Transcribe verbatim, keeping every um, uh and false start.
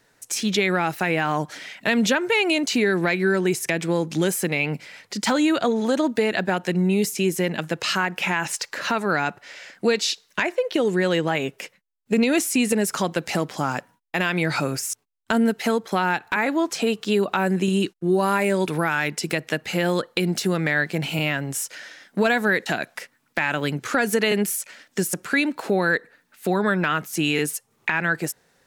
T J Raphael, and I'm jumping into your regularly scheduled listening to tell you a little bit about the new season of the podcast Cover Up, which I think you'll really like. The newest season is called The Pill Plot, and I'm your host. On The Pill Plot, I will take you on the wild ride to get the pill into American hands, whatever it took, battling presidents, the Supreme Court, former Nazis, anarchists,